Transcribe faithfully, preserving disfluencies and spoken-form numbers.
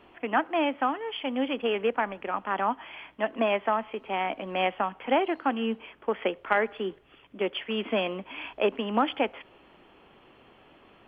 Notre maison, là, chez nous, j'ai été élevée par mes grands-parents. Notre maison, c'était une maison très reconnue pour ses parties de cuisine. Et puis moi, j'étais